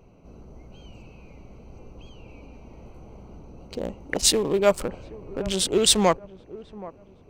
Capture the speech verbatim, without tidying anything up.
Okay, let's see what we got for. We'll just ooze some more.